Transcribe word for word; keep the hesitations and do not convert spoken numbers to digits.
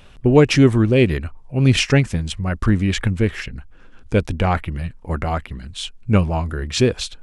But what you have related only strengthens my previous conviction that the document or documents no longer exist.